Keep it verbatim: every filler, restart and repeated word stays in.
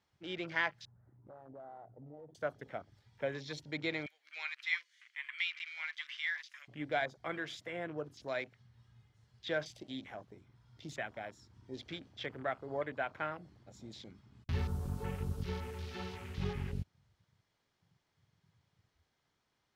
eating hacks, and uh, more stuff to come. Because it's just the beginning of what we want to do. And the main thing we want to do here is to help you guys understand what it's like just to eat healthy. Peace out, guys. This is Pete, chicken broccoli water dot com. I'll see you soon.